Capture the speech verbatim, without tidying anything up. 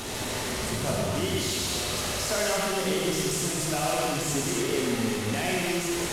Starting off in the eighties, the swing style, you can see in the nineties.